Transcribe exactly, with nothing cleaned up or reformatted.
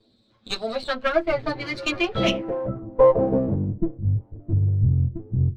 E eu vou mostrando pra vocês essa vida de quem tem senso.